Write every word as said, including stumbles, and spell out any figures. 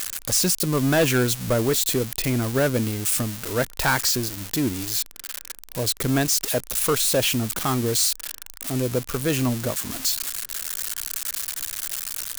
a system of measures by which to obtain a revenue from direct taxes and duties, was commenced at the first session of Congress under the Provisional Government.